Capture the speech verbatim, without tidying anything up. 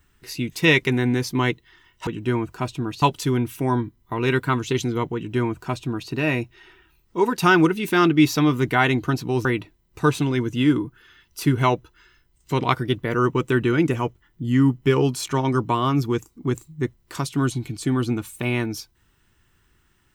makes you tick, and then this might what you're doing with customers help to inform our later conversations about what you're doing with customers today. Over time, what have you found to be some of the guiding principles personally with you to help Foot Locker get better at what they're doing, to help you build stronger bonds with, with the customers and consumers and the fans?